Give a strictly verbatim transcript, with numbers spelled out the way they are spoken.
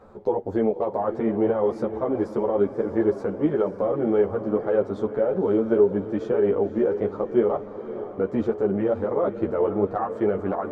الطرق في مقاطعة الميناء والسبخة من استمرار التأثير السلبي للأمطار مما يهدد حياة السكان وينذر بانتشار أوبئة خطيرة نتيجة المياه الراكدة والمتعفنة في العديد